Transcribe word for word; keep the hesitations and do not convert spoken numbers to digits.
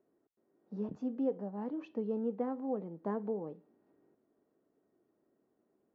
Я тебе говорю, что я недоволен тобой.